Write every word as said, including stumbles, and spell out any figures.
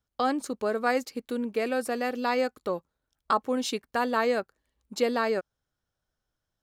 अनसुपरवायज्ड हितून गेलो जाल्यार लायक तो, आपूण शिकता लायक, जे लायक